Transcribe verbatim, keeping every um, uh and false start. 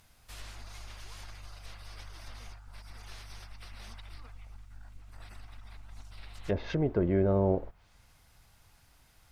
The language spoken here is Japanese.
いや、趣味という名の